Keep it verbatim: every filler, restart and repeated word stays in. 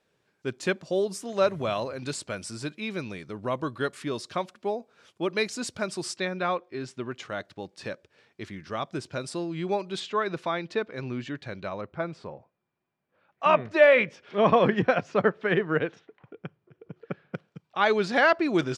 The tip holds the lead well and dispenses it evenly. The rubber grip feels comfortable. What makes this pencil stand out is the retractable tip. If you drop this pencil, you won't destroy the fine tip and lose your ten dollar pencil. Hmm. Update! Oh, yes, our favorite. I was happy with this